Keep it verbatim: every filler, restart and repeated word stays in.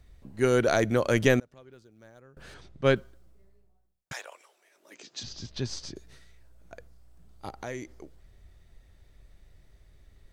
good. I know, again, that probably doesn't matter, but I don't know, man. Like, it's just, it's just, I, I